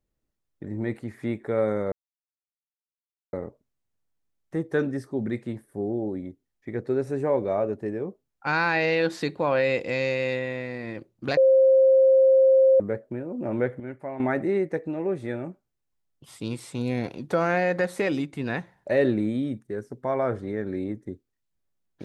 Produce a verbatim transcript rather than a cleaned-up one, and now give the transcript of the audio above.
Eles meio que fica tentando descobrir quem foi. Fica toda essa jogada, entendeu? Ah, é, eu sei qual é. É. Black. Black Mirror não, Black Mirror fala mais de tecnologia, não? Sim, sim. é. Então é, deve ser Elite, né? Elite, essa palavrinha Elite.